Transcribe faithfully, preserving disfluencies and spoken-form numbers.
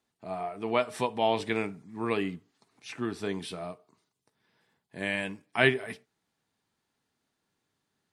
Uh, the wet football is going to really screw things up. And I, I